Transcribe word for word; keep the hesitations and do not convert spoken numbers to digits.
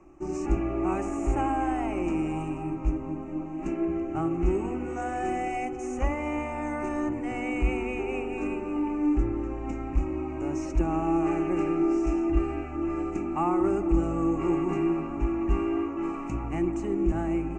are sighing a moonlight serenade. The stars are aglow, and tonight